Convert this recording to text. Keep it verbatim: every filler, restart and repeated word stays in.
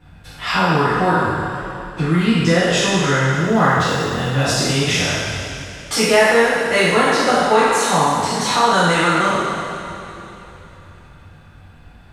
How important. Three dead children warranted an investigation. Together, they went to the Hoyts' home to tell them they were lonely.